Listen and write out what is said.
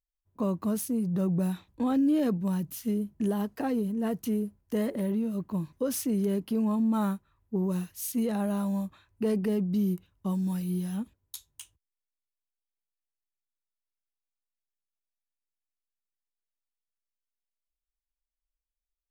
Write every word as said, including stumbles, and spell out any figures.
kọ̀ọ̀kan sì dọ́gba. Wọ́n ní ẹ̀bùn àti làákàyè láti tẹ ẹ̀rí ọkàn, ó sì yẹ kí wọ́n máa hùwà sí ara wọn gẹ́gẹ́ bí ọmọ ìyá.